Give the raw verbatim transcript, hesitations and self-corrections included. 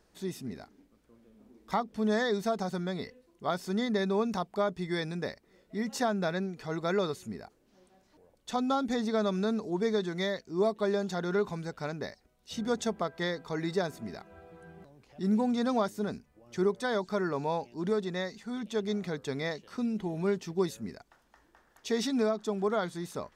수 있습니다. 각 분야의 의사 다섯 명이 왓슨이 내놓은 답과 비교했는데 일치한다는 결과를 얻었습니다. 천만 페이지가 넘는 오백여 종의 의학 관련 자료를 검색하는데 십여 첩밖에 걸리지 않습니다. 인공지능 왓슨은 조력자 역할을 넘어 의료진의 효율적인 결정에 큰 도움을 주고 있습니다. 최신 의학 정보를 알 수 있어